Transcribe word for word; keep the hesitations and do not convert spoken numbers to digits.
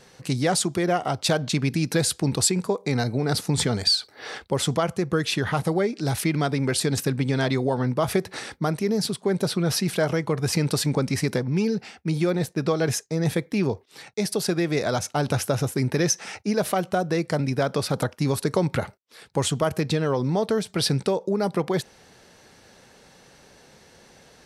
que ya supera a ChatGPT tres punto cinco en algunas funciones. Por su parte, Berkshire Hathaway, la firma de inversiones del billonario Warren Buffett, mantiene en sus cuentas una cifra récord de ciento cincuenta y siete mil millones de dólares en efectivo. Esto se debe a las altas tasas de interés y la falta de candidatos atractivos de compra. Por su parte, General Motors presentó una propuesta